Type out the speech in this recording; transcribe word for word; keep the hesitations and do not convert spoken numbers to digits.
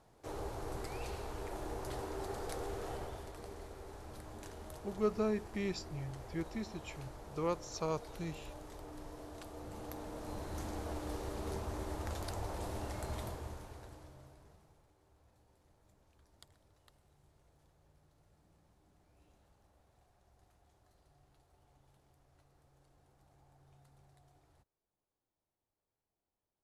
Угадай песни две тысячи двадцатый.